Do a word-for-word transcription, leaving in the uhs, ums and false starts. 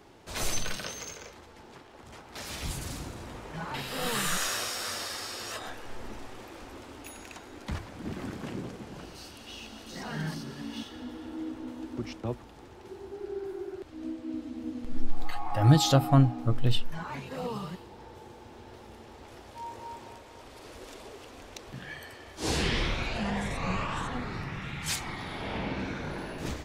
Gut, stopp. Damage davon? Wirklich?